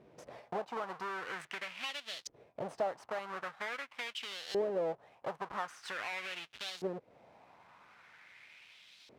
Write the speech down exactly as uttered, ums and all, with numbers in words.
What you want to do is get ahead of it and start spraying with a horticultural oil if the pests are already present.